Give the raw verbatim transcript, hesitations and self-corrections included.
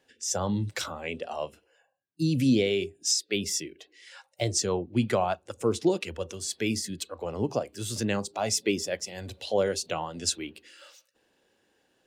some kind of E V A spacesuit. And so we got the first look at what those spacesuits are going to look like. This was announced by SpaceX and Polaris Dawn this week.